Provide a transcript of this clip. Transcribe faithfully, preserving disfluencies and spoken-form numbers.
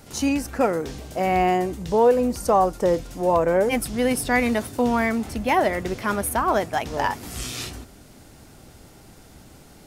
cheese curd and boiling salted water. It's really starting to form together to become a solid like that.